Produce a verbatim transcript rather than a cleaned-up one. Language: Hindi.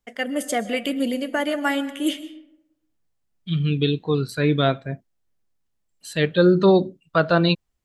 चक्कर में स्टेबिलिटी मिल ही नहीं पा रही है माइंड की। हम्म, बिल्कुल सही बात है। सेटल तो पता नहीं